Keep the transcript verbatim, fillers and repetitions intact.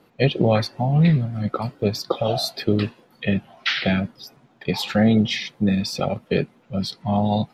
It was only when I got this close to it that the strangeness of it was all